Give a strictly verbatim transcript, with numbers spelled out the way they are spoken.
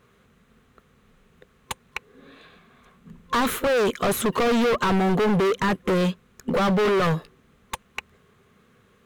Afwe osukoyo amongombe ate gwabulo.